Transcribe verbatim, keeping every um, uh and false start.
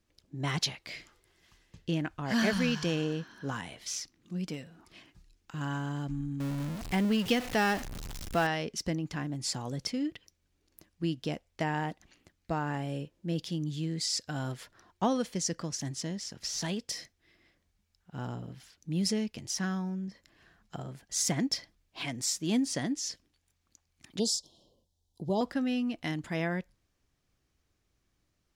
magic in our everyday lives. We do. Um, and we get that by spending time in solitude. We get that by making use of all the physical senses of sight, of music and sound, of scent, hence the incense. Just welcoming and prioritizing